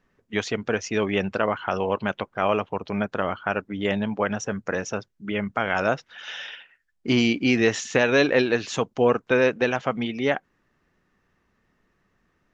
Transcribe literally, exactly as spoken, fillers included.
Yo siempre he sido bien trabajador, me ha tocado la fortuna de trabajar bien en buenas empresas, bien pagadas y, y de ser el, el- el soporte de, de la familia